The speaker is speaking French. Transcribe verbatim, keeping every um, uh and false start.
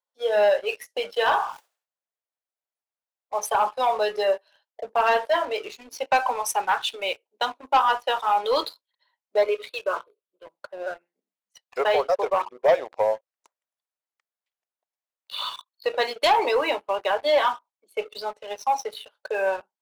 euh, Expedia. Bon, c'est un peu en mode euh, comparateur, mais je ne sais pas comment ça marche, mais d'un comparateur à un autre, bah, les prix varient. Donc, euh, c'est ça, il faut voir. Dubaï ou pas? C'est pas l'idéal, mais oui, on peut regarder. Hein. Si c'est plus intéressant, c'est sûr que